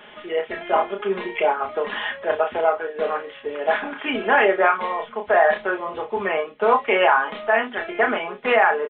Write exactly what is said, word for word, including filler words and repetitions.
Sì, è senz'altro più indicato per la serata di domani sera. Sì, noi abbiamo scoperto in un documento che Einstein praticamente alle